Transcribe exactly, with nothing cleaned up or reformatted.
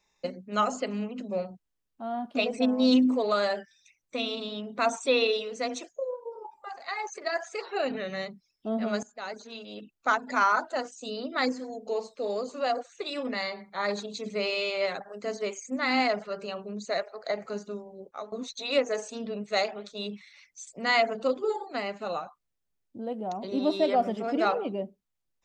Nossa, é muito bom. Ah, que Tem legal. vinícola, tem passeios, é tipo uma é cidade serrana, né? É uma Uhum. cidade pacata, assim, mas o gostoso é o frio, né? A gente vê muitas vezes neva, tem algumas épo- épocas do, alguns dias, assim, do inverno que neva, todo ano neva lá. Legal. E você E é gosta muito de frio, legal. amiga?